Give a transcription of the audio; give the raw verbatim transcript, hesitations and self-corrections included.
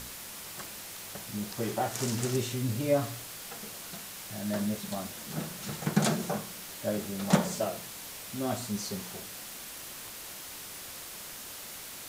We'll put it back in position here, and then this one goes in like so. Nice and simple.